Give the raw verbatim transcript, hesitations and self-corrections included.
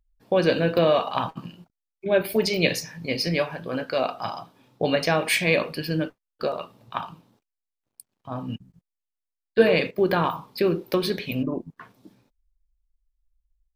或者那个啊、嗯，因为附近也是也是有很多那个呃，我们叫 trail，就是那个啊嗯，对，步道就都是平路。